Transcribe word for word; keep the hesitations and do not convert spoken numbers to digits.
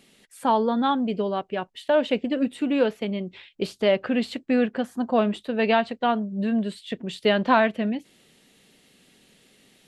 sallanan bir dolap yapmışlar. O şekilde ütülüyor senin işte kırışık bir hırkasını koymuştu ve gerçekten dümdüz çıkmıştı yani tertemiz.